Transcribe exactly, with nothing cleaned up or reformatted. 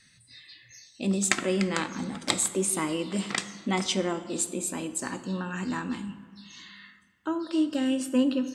in-spray na ano, pesticide, natural pesticide sa ating mga halaman. Okay guys, thank you.